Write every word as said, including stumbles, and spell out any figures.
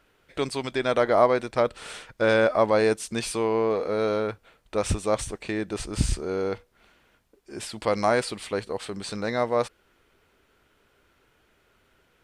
und so, mit denen er da gearbeitet hat, äh, aber jetzt nicht so, äh, dass du sagst, okay, das ist, äh, ist super nice und vielleicht auch für ein bisschen länger was.